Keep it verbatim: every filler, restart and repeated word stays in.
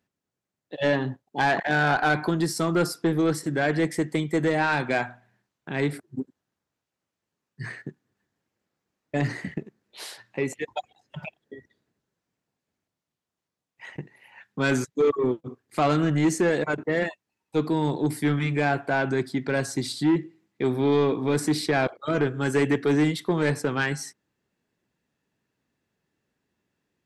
É, a, a, a condição da supervelocidade é que você tem T D A H. Aí, aí você. Mas tô- falando nisso, eu até tô com o filme engatado aqui para assistir. Eu vou, vou assistir agora, mas aí depois a gente conversa mais.